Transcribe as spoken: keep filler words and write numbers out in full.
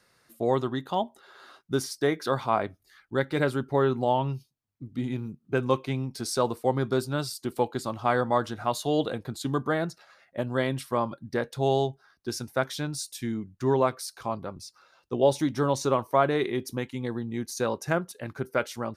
For the recall, the stakes are high. Reckitt has reported long been, been looking to sell the formula business to focus on higher margin household and consumer brands and range from Dettol disinfectants to Duralex condoms. The Wall Street Journal said on Friday it's making a renewed sale attempt and could fetch around